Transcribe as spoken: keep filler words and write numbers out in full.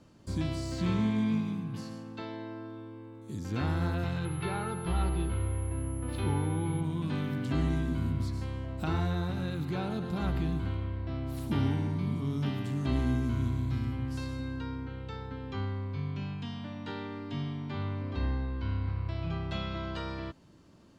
It seems as I've got a pocket full of dreams. I've got a pocket full of dreams.